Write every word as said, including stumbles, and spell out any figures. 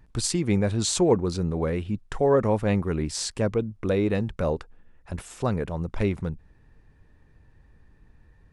Perceiving that his sword was in the way, he tore it off angrily, scabbard, blade, and belt, and flung it on the pavement.